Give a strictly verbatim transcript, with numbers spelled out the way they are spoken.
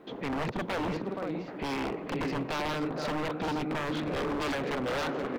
en nuestro país, eh, que presentaban signos clínicos de la enfermedad.